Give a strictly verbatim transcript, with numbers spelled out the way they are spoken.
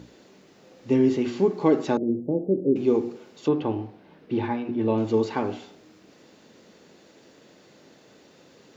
There is a food court selling Salted Egg Yolk Sotong behind Elonzo's house.